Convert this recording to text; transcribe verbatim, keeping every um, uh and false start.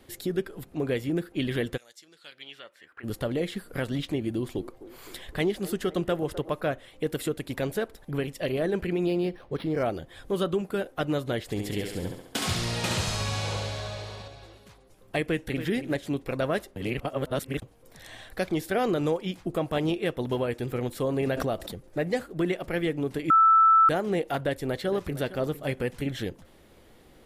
скидок в магазинах или же альтернативных организациях, предоставляющих различные виды услуг. Конечно, с учетом того, что пока это все-таки концепт, говорить о реальном применении очень рано, но задумка однозначно интересная. iPad три джи начнут продавать. Как ни странно, но и у компании Apple бывают информационные накладки. На днях были опровергнуты данные о дате начала предзаказов iPad три джи.